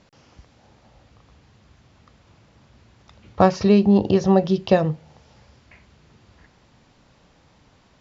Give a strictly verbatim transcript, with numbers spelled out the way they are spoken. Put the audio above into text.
последний из могикян